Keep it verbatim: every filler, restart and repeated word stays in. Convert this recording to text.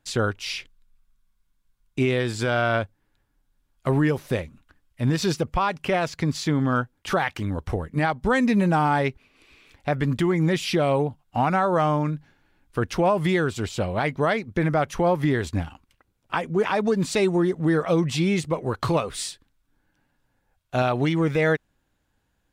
search is uh, a real thing. And this is the Podcast Consumer Tracking Report. Now, Brendan and I have been doing this show on our own for twelve years or so, right? right? Been about twelve years now. I, we, I wouldn't say we're, we're O Gs, but we're close. Uh, we were there